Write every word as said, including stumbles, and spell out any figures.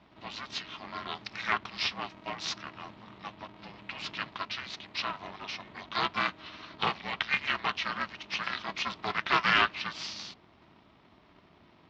Pozycji cholera, jak ruszyła w Polskę na, na pod Tuskiem Kaczyński przerwał naszą blokadę, a w Modlinie Macierewicz przejechał przez barykadę jak przez